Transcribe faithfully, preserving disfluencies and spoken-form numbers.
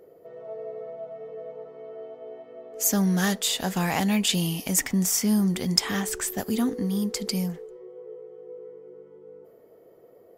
So much of our energy is consumed in tasks that we don't need to do.